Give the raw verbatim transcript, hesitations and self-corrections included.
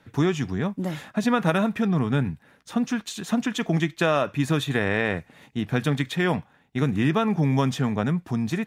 보여지고요. 네. 하지만 다른 한편으로는 선출직, 선출직 공직자 비서실에 이 별정직 채용 이건 일반 공무원 채용과는 본질이